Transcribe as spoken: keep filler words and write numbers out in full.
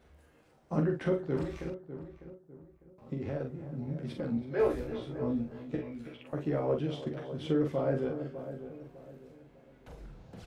undertook the recon. He had he spent millions on archaeologists to certify that